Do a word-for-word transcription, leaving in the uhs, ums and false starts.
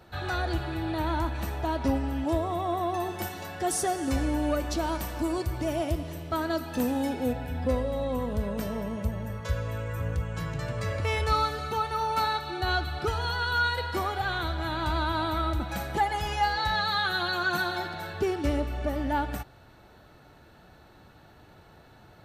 Marit na tadungom kasaluwa tiyakot din panagtuog ko. Pinunpunuak nagkurkurangam kanayat tinipelak